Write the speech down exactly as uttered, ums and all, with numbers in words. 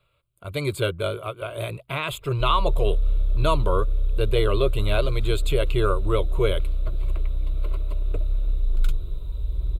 I think it's a, a, an astronomical number that they are looking at. Let me just check here real quick.